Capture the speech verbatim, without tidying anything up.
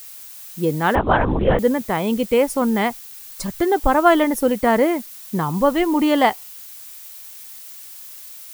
என்னால வர முடியாதுன்னு தயங்கிட்டே சொன்னேன். சட்டுன்னு பரவாயில்லன்னு சொல்லிட்டாரு. நம்பவே முடியல.